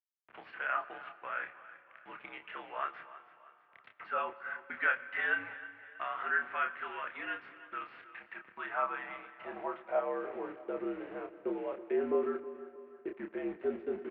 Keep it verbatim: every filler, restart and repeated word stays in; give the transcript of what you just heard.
apples to apples by looking at kilowatts. So we've got ten uh, one hundred five kilowatt units. Those can typically have a ten horsepower or a seven and a half kilowatt fan motor. If you're paying ten cents a